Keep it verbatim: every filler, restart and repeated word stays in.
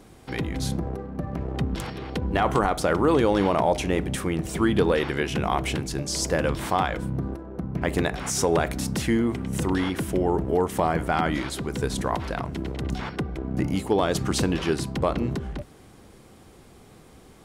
menus. Now perhaps I really only want to alternate between three delay division options instead of five. I can select two, three, four, or five values with this dropdown. The Equalize Percentages button